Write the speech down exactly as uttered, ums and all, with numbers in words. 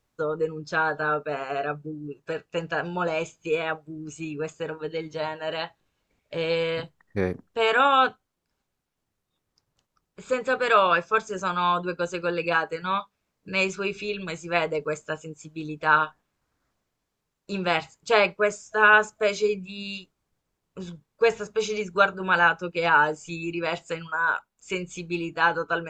stato denunciata per, abu- per tenta- molestie, abusi, queste robe del genere. Eh, Ok. Però, senza però, e forse sono due cose collegate, no? Nei suoi film si vede questa sensibilità inversa, cioè questa specie di, questa specie di sguardo malato che ha si riversa in una sensibilità totalmente